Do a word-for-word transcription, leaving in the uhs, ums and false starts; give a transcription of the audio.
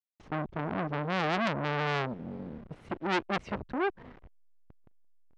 Et, et surtout,